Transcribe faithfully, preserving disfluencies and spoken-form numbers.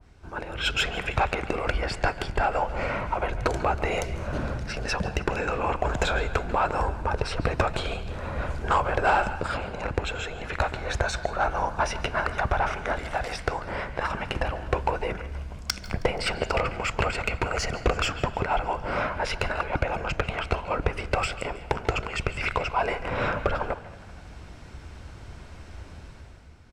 Vale, eso significa que el dolor ya está quitado. A ver, túmbate. ¿Sientes algún tipo de dolor cuando estás ahí tumbado? Vale, si aprieto aquí. No, ¿verdad? Genial, pues eso significa que ya estás curado. Así que nada, ya para finalizar esto, déjame quitar un poco de tensión de todos los músculos, ya que puede ser un proceso un poco largo. Así que nada, voy a pegar unos pequeños dos golpecitos en puntos muy específicos, ¿vale? Por ejemplo,